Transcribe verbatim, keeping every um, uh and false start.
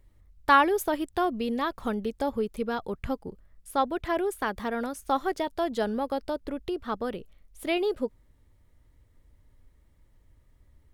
ତାଳୁ ସହିତ ବିନା ଖଣ୍ଡିତ ହୋଇଥିବା ଓଠକୁ ସବୁଠାରୁ ସାଧାରଣ ସହଜାତ ଜନ୍ମଗତ ତ୍ରୁଟି ଭାବରେ ଶ୍ରେଣୀଭୁକ୍ତ ।